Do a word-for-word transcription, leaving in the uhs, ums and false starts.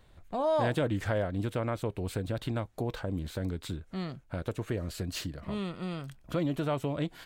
哦，人家就要离开啊，你就知道那时候多生气。他听到郭台铭三个字，嗯，啊，他就非常生气了哈。嗯嗯，所以你就知道说，哎、欸，